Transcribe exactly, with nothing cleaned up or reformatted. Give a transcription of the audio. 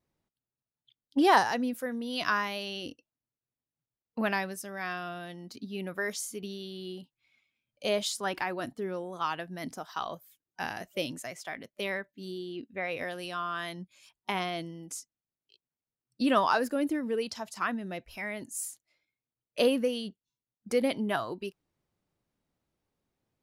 Yeah, I mean, for me, I when I was around university-ish, like, I went through a lot of mental health, uh, things. I started therapy very early on, and, you know, I was going through a really tough time, and my parents, A, they didn't know be